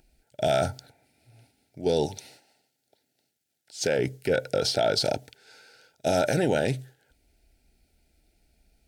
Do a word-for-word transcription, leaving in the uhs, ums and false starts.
uh, will say, get a size up. Uh, anyway,